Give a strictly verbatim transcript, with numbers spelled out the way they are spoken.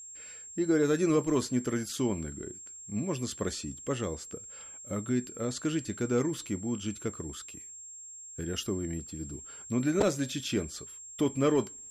И, говорят, один вопрос нетрадиционный, говорит. Можно спросить, пожалуйста. А, говорит, а скажите, когда русские будут жить как русские? Я говорю, а что вы имеете в виду? Ну, для нас, для чеченцев, тот народ,